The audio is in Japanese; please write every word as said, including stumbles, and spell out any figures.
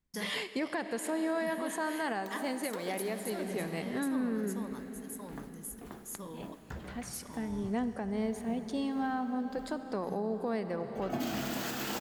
よかった、そういう親御さんなら先生もやりやすいですよね。そうなんですね、そうなんですよ。そう確かになんかね、最近はほんとちょっと大声で怒って